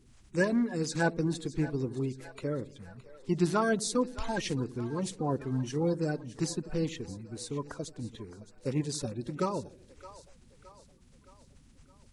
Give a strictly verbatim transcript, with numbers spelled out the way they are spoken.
Then, as happens to people of weak character, he desired so passionately once more to enjoy that dissipation he was so accustomed to that he decided to go.